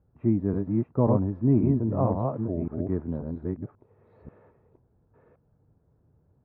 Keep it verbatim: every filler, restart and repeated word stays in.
Jesus got on his knees and asked for forgiveness.